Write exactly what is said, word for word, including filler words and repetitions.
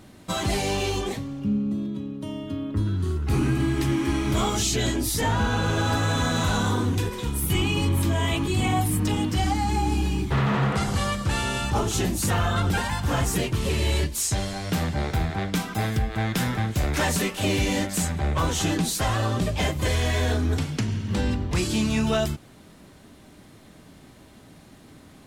Ocean sound seems like yesterday. Ocean Sound Classic Hits. Classic Hits. Ocean Sound F M. Waking you up